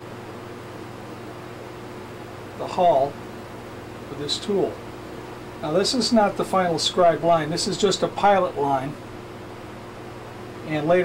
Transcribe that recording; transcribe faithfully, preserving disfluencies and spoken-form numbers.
the hull with this tool. Now this is not the final scribe line, this is just a pilot line, and later